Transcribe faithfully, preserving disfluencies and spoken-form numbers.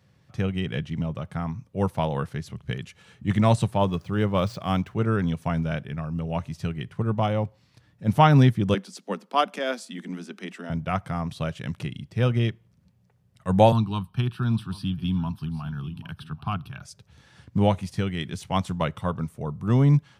tailgate at gmail dot com, or follow our Facebook page. You can also follow the three of us on Twitter, and you'll find that in our Milwaukee's Tailgate Twitter bio. And finally, if you'd like to support the podcast, you can visit patreon dot com slash M K E tailgate. Our Ball and Glove patrons receive the monthly minor league extra podcast. Milwaukee's Tailgate is sponsored by Carbon four Brewing.